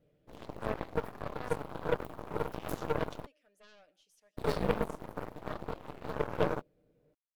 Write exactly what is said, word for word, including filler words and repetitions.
comes out and she's talking about